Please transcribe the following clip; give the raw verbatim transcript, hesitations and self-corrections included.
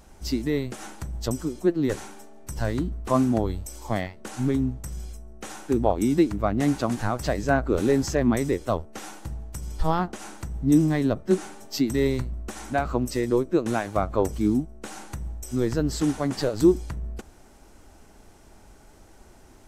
Chị D chống cự quyết liệt, thấy con mồi khỏe, Minh từ bỏ ý định và nhanh chóng tháo chạy ra cửa lên xe máy để tẩu thoát. Nhưng ngay lập tức, chị D đã khống chế đối tượng lại và cầu cứu người dân xung quanh trợ giúp.